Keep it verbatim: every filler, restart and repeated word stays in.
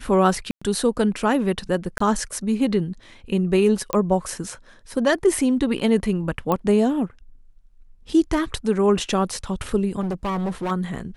for ask you to so contrive it that the casks be hidden in bales or boxes, so that they seem to be anything but what they are. He tapped the rolled charts thoughtfully on the palm of one hand,